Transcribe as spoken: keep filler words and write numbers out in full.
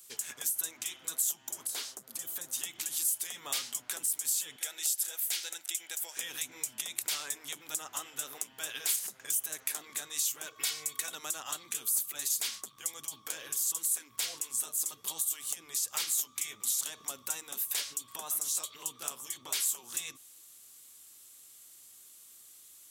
Ist dein Gegner zu gut? Dir fällt jegliches Thema. Du kannst mich hier gar nicht treffen, denn entgegen der vorherigen Gegner in jedem deiner anderen Battles ist er kann gar nicht rappen, keine meiner Angriffsflächen. Junge, du battlest uns den Bodensatz, damit brauchst du hier nicht anzugeben. Schreib mal deine fetten Bars, anstatt nur darüber zu reden.